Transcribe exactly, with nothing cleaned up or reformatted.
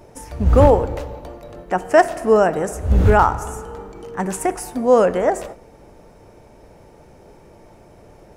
Goat. The fifth word is grass. And the sixth word is